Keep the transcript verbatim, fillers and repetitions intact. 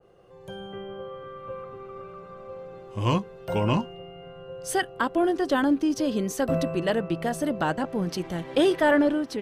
हाँ कौन सर आपण तो जानती जे हिंसा गोटे पिलार विकास रे बाधा पहुंची था एही कारणरू